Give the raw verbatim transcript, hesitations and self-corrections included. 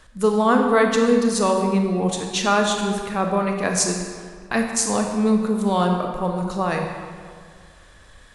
The lime gradually dissolving in water charged with carbonic acid acts like milk of lime upon the clay.